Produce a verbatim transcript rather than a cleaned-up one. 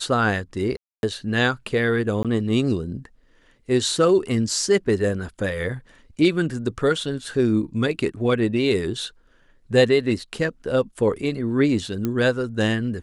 society, as now carried on in England, is so insipid an affair, even to the persons who make it what it is, that it is kept up for any reason rather than the